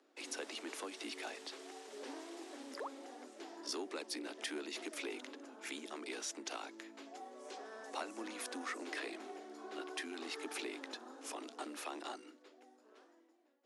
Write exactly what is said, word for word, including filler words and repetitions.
gleichzeitig mit Feuchtigkeit. So bleibt sie natürlich gepflegt, wie am ersten Tag. Palmolive Dusch und Creme, natürlich gepflegt von Anfang an.